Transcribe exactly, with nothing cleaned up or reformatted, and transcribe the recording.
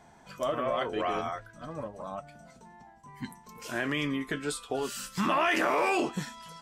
Why would a rock be good? I don't want to rock. I mean, you could just hold it. Michael!